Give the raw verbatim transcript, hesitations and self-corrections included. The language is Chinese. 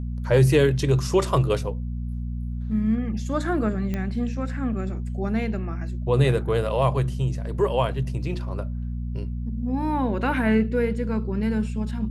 还有一些这个说唱歌手，嗯，说唱歌手，你喜欢听说唱歌手，国内的吗？还是国外的？国内的国内的偶尔会听一下，也不是偶尔，就挺经常的。嗯。哦，我倒还对这个国内的说唱。